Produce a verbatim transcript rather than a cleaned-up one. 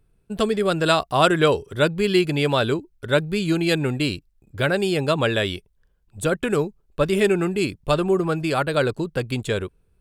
పంతొమ్మిది వందల ఆరులో రగ్బీ లీగ్ నియమాలు రగ్బీ యూనియన్ నుండి గణనీయంగా మళ్ళాయి, జట్టును పదిహేను నుండి పదమూడు మంది ఆటగాళ్లకు తగ్గించారు.